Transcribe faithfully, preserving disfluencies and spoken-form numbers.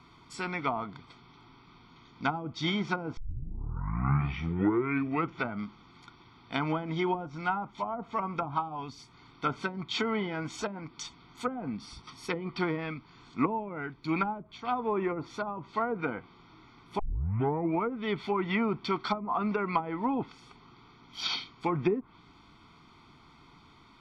synagogue. Now Jesus was with them, and when he was not far from the house, the centurion sent friends, saying to him, Lord, do not trouble yourself further, for it is more worthy for you to come under my roof. For this